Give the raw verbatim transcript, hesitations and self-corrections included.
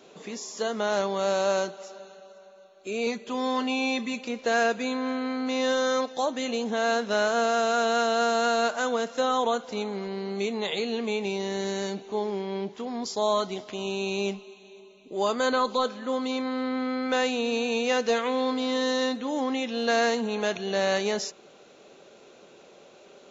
في السماوات ائتوني بكتاب من قبل هذا أو أثارة من علم إن كنتم صادقين ومن أضل ممن يدعو من دون الله من لا يستطيع